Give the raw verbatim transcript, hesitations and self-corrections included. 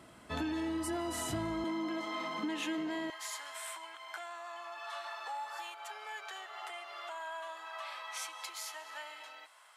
Plus ensemble, ma jeunesse fout le camp au rythme de tes pas. Si tu savais